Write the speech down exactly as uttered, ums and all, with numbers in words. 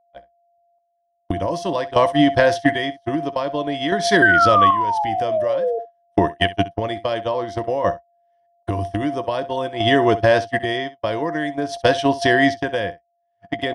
We'd also like to offer you Pastor Dave Through the Bible in a Year series on a U S B thumb drive for a gift of twenty-five dollars or more. Go through the Bible in a year with Pastor Dave by ordering this special series today. Again,